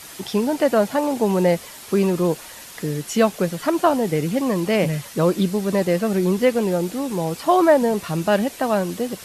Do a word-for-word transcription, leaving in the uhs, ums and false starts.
김근태 전 상임고문의 부인으로 그 지역구에서 삼선을 내리했는데 네. 이 부분에 대해서 그리고 인재근 의원도 뭐 처음에는 반발을 했다고 하는데